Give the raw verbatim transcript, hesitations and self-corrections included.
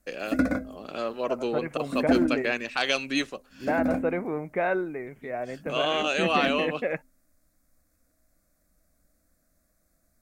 آه، برضه انت مصاريفه وخطيبتك مكلف. يعني حاجة نظيفة. لا انا صريفه مكلف يعني، انت فاهم. اه اوعى يابا.